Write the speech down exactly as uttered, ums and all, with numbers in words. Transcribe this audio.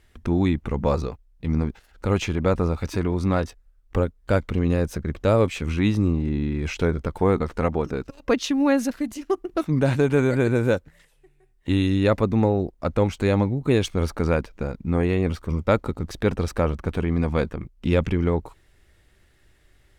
ТУ и про базу. Именно, короче, ребята захотели узнать, про как применяется крипта вообще в жизни и что это такое, как это работает. Почему я заходила? Да-да-да-да-да-да. И я подумал о том, что я могу, конечно, рассказать это, но я не расскажу так, как эксперт расскажет, который именно в этом. И я привлек